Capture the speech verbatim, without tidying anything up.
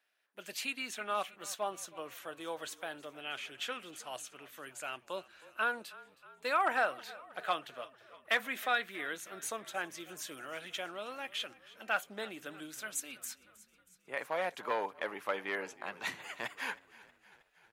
But the T Ds are not responsible for the overspend on the National Children's Hospital, for example, and they are held accountable every five years and sometimes even sooner at a general election, and that's many of them lose their seats. Yeah, if I had to go every five years and